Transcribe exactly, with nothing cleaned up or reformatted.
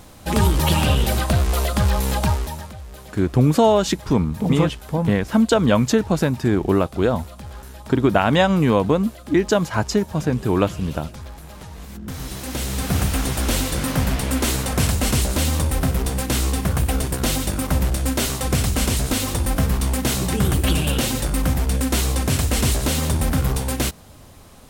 그 동서식품이 동서식품? 예, 삼 점 영칠 퍼센트 올랐고요. 그리고 남양유업은 일 점 사칠 퍼센트 올랐습니다.